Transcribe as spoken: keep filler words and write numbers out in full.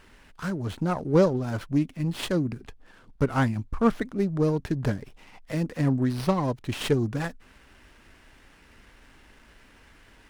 I was not well last week and showed it, but I am perfectly well today, and am resolved to show that